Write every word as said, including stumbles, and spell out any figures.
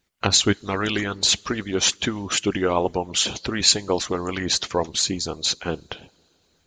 As with Marillion's previous two studio albums, three singles were released from "Seasons End".